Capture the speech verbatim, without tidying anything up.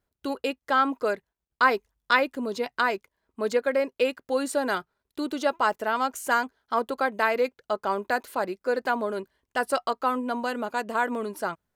तूं एक काम कर आयक आयक म्हजें आयक म्हजे कडेन एक पयसो ना तूं तुज्या पात्रांवाक सांग हांव तुका डायरेक्ट अकावंटांत फारीक करता म्हणून ताचो अकावंट नंबर म्हाका धाड म्हणून सांग.